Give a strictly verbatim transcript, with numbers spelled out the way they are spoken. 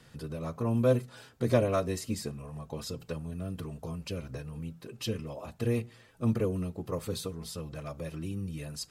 de la Kronberg, pe care l-a deschis în urmă cu o săptămână într-un concert denumit Cello a trei, împreună cu profesorul său de la Berlin, Jens